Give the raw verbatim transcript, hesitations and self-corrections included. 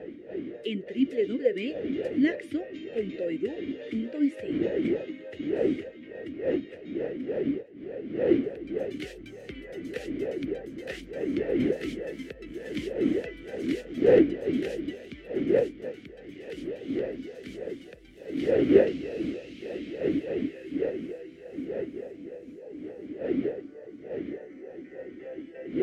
en doble u doble u doble u punto laxo punto edu punto es.